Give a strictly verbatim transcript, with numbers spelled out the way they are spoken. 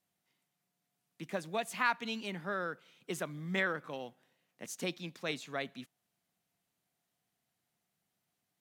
Because what's happening in her is a miracle that's taking place right before.